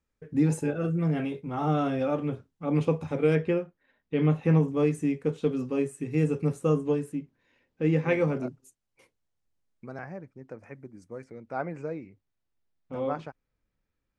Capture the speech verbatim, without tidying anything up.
دي بس لازما يعني معاها يا قرن قرن شطة حراقة كده، يا إما طحينة سبايسي، كاتشب سبايسي، هي ذات نفسها سبايسي، أي حاجة مم. وهدوس. ما انا عارف ان انت بتحب السبايسي وانت عامل زيي. انا اه. بعشق